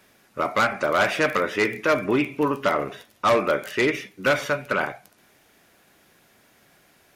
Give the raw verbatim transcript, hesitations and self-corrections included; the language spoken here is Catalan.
La planta baixa presenta vuit portals, el d'accés descentrat.